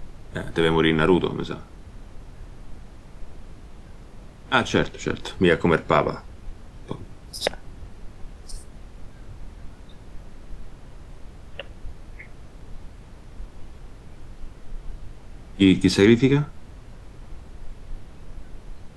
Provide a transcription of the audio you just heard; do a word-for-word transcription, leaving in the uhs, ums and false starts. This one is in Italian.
Eh, deve morire Naruto, mi sa. Ah, certo, certo. Mica come il Papa. Chi, chi sacrifica?